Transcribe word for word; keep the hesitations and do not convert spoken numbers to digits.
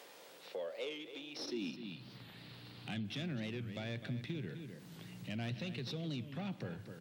for A B C. I'm generated by a computer, and I think it's only proper